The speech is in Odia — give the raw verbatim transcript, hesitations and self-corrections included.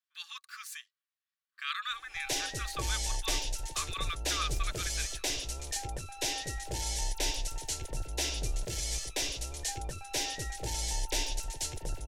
ବହୁତ ଖୁସି କାରଣ ଆମେ ନିର୍ଦ୍ଦିଷ୍ଟ ସମୟ ପୂର୍ବରୁ ଆମର ଲକ୍ଷ୍ୟ ହାସଲ କରିସାରିଛୁ।